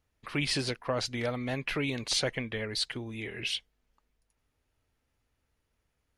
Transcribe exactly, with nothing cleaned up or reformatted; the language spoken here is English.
increases across the elementary and secondary school years.